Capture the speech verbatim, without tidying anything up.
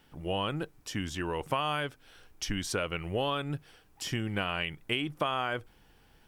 one two zero five two seven one two nine eight five.